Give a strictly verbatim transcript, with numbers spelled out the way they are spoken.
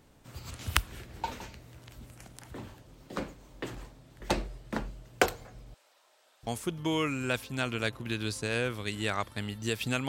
En football, la finale de la Coupe des Deux-Sèvres, hier après-midi, a finalement